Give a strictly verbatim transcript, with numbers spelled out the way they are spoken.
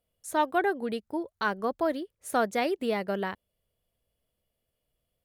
ଶଗଡ଼ଗୁଡ଼ିକୁ ଆଗପରି ସଜାଇ ଦିଆଗଲା ।